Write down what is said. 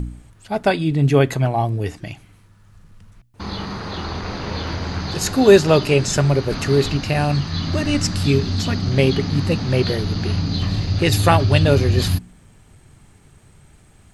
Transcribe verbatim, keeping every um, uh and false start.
So I thought you'd enjoy coming along with me. The school is located in somewhat of a touristy town, but it's cute. It's like Mayberry. You think Mayberry would be. His front windows are just